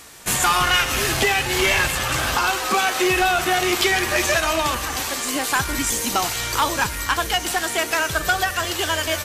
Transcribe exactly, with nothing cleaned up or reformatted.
Seorang Denies Albadiro dari King Pixel Allah. Tersisa satu di sisi bawah. Aura, akankah bisa nge-save karakter Tolda kali ini dengan